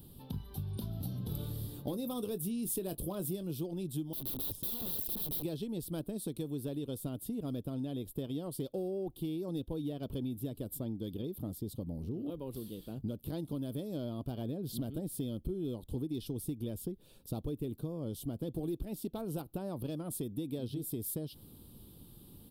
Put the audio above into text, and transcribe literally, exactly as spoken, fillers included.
On est vendredi, c'est la troisième journée du mois. Engagé, mais ce matin, ce que vous allez ressentir en mettant le nez à l'extérieur, c'est OK, on n'est pas hier après-midi à quatre à cinq degrés. Francis, rebonjour. Oui, bonjour Gaëtan. Notre crainte qu'on avait euh, en parallèle ce mm-hmm. matin, c'est un peu euh, retrouver des chaussées glacées. Ça n'a pas été le cas euh, ce matin. Pour les principales artères, vraiment, c'est dégagé, c'est sèche.